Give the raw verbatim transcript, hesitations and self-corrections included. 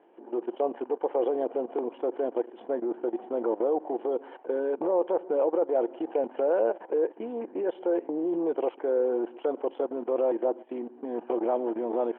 dotyczący doposażenia Centrum Kształcenia Praktycznego i Ustawicznego w Ełków w nowoczesne obrabiarki C N C i jeszcze inny troszkę sprzęt potrzebny do realizacji programów związanych